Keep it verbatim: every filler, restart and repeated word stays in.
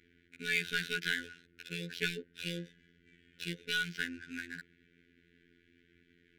ไม่ค่อยเข้าใจเขาเขียวเขาคิดบ้างใส่มือทำไมนะ